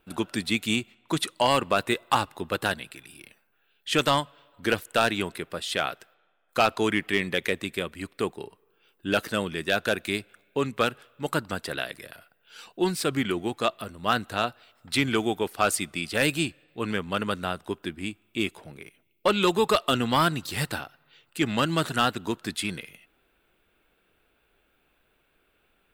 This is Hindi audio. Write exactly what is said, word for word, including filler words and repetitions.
गुप्त जी की कुछ और बातें आपको बताने के लिए। श्रोताओं, गिरफ्तारियों के पश्चात काकोरी ट्रेन डकैती के अभियुक्तों को लखनऊ ले जाकर के उन पर मुकदमा चलाया गया। उन सभी लोगों का अनुमान था जिन लोगों को फांसी दी जाएगी उनमें मनमथनाथ गुप्त भी एक होंगे। और लोगों का अनुमान यह था कि मनमथनाथ गुप्त जी ने